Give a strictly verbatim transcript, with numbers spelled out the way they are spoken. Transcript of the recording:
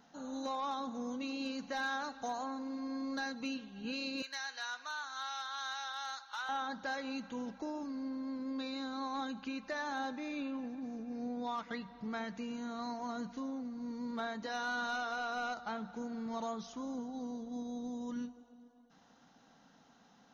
الله ميثاق النبيين لما آتيتكم من كتاب وحكمة ثم جاءكم رسول